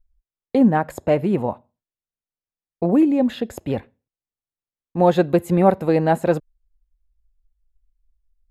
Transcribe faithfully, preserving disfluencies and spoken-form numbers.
Инакс певиво. Уильям Шекспир. Может быть, мертвые нас разбудят.